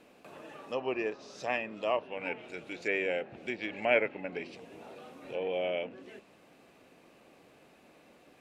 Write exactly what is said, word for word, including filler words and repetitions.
Nobody has signed off on it to say uh, this is my recommendation. So. Uh,